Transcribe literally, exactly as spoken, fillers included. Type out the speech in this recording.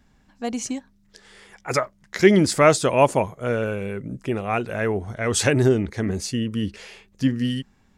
hvad de siger? Altså, krigens første offer øh, generelt er jo, er jo sandheden, kan man sige. Vi, de, vi